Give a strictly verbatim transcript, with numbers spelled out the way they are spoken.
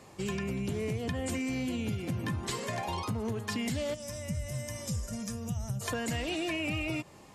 ஏனடி மூச்சிலே வாசனை